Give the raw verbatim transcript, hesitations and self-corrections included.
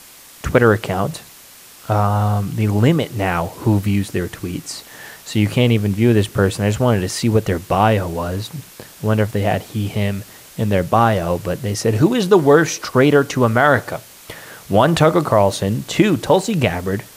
Twitter account. Um, they limit now who views their tweets. So you can't even view this person. I just wanted to see what their bio was. I wonder if they had he, him in their bio. But they said, who is the worst traitor to America? One, Tucker Carlson. Two, Tulsi Gabbard.